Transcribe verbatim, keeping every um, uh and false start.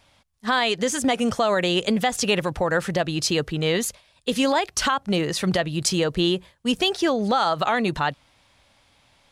Hi, this is Megan Cloherty, investigative reporter for W T O P News. If you like top news from W T O P, we think you'll love our new podcast.